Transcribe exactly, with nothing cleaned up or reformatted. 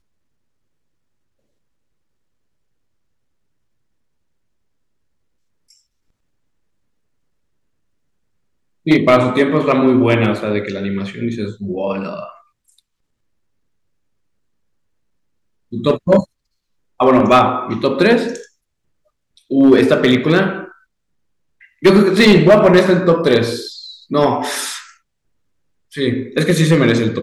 Sí, para su tiempo está muy buena, o sea, de que la animación dices, ¡voilà! ¿Tu top dos? Ah, bueno, va. ¿Mi top tres? Uh, esta película. Yo creo que sí, voy a poner esta en top tres. No, sí, es que sí se merece el top.